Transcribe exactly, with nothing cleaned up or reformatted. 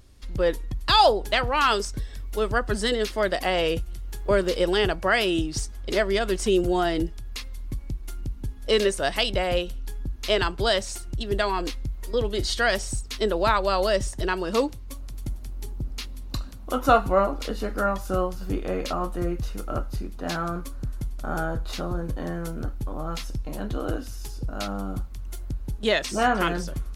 But, oh, that rhymes with representing for the A, or the Atlanta Braves, and every other team won. And it's a heyday, and I'm blessed, even though I'm a little bit stressed in the Wild Wild West. And I'm with who? What's up, world? It's your girl, Sills, V A all day, two up, two down, uh, chilling in Los Angeles. Uh, yes, yeah, man.